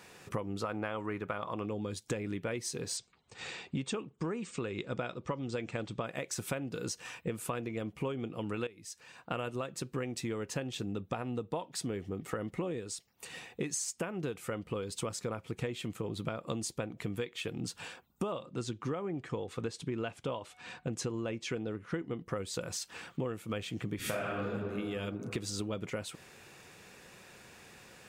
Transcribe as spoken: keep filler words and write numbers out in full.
problems I now read about on an almost daily basis. You talked briefly about the problems encountered by ex-offenders in finding employment on release, and I'd like to bring to your attention the Ban the Box movement for employers. It's standard for employers to ask on application forms about unspent convictions, but there's a growing call for this to be left off until later in the recruitment process. More information can be found, and he um, gives us a web address.